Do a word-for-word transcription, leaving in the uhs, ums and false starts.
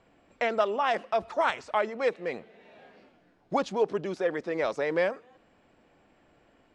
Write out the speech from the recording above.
and the life of Christ. Are you with me? Which will produce everything else. Amen.